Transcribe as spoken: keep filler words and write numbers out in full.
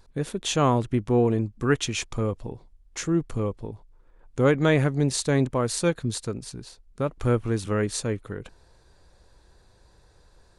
If a child be born in British purple, true purple, though it may have been stained by circumstances, that purple is very sacred.